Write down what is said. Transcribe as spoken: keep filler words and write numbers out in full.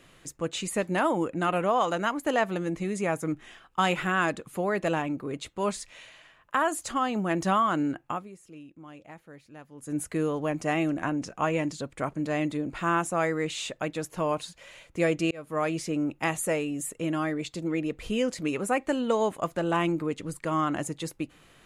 But she said, no, not at all. And that was the level of enthusiasm I had for the language. But as time went on, obviously my effort levels in school went down and I ended up dropping down doing pass Irish. I just thought the idea of writing essays in Irish didn't really appeal to me. It was like the love of the language was gone as it just became